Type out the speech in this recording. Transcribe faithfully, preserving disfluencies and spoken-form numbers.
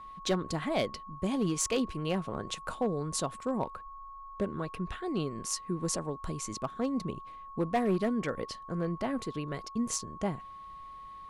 jumped ahead, barely escaping the avalanche of coal and soft rock. But my companions, who were several paces behind me, were buried under it and undoubtedly met instant death.